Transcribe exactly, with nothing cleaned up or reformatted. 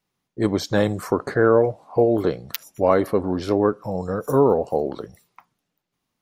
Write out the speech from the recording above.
It was named for Carol Holding, wife of resort owner Earl Holding.